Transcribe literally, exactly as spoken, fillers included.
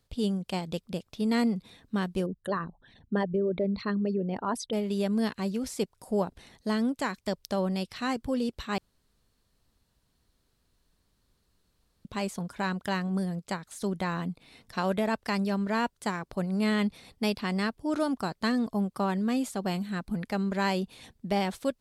พิงแก่เด็กๆที่นั่นมาเบลกล่าวมาเบลเดินทางมาอยู่ในออสเตรเลียเมื่ออายุสิบขวบหลังจากเติบโตในค่ายผู้ลี้ภัยภัยสงครามกลางเมืองจากซูดานเขาได้รับการยอมรับจากผลงานในฐานะผู้ร่วมก่อตั้งองค์กรไม่แสวงหาผลกำไร Barefoot